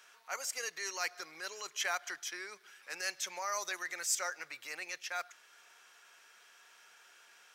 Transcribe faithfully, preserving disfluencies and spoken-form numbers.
I was going to do like the middle of chapter two, and then tomorrow they were going to start in the beginning of chapter